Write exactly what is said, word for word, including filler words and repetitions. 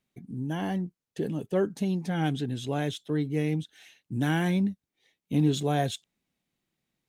nine, ten, thirteen times in his last three games, nine in his last